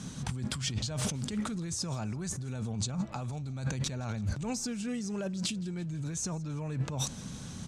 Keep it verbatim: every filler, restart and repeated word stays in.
pouvait toucher. J'affronte quelques dresseurs à l'ouest de la Vandia avant de m'attaquer à l'arène. Dans ce jeu, ils ont l'habitude de mettre des dresseurs devant les portes.